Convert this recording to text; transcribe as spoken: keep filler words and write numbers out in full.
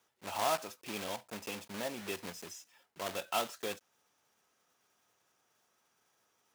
The heart of Peenel contains many businesses, while the outskirts